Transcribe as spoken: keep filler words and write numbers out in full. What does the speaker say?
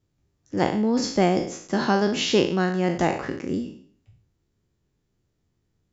Like most fads the Harlem Shake mania died quickly